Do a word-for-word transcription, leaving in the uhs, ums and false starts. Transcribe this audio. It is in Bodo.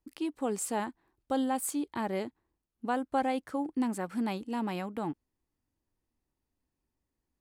इडुक्की फल्सआ प'ल्लाची आरो वालपराईखौ नांजाबहोनाय लामायाव दं।